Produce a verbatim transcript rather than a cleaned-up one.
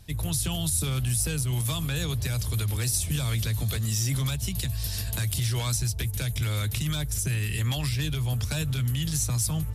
Et conscience du seize au vingt mai au théâtre de Bressuire avec la compagnie Zygomatic qui jouera ses spectacles Climax et Manger devant près de mille cinq cents